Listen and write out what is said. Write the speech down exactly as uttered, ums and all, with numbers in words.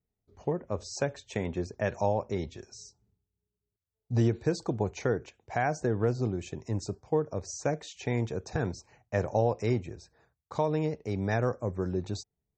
Support of sex changes at all ages. The Episcopal Church passed a resolution in support of sex change attempts at all ages, calling it a matter of religious